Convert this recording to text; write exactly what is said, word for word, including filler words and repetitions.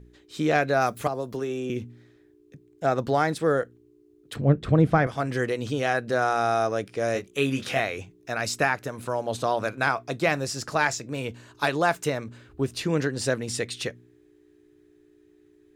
He had uh, probably uh, the blinds were twenty-five hundred, and he had uh, like uh, eighty K, and I stacked him for almost all of it. Now, again, this is classic me. I left him with two hundred seventy-six chip.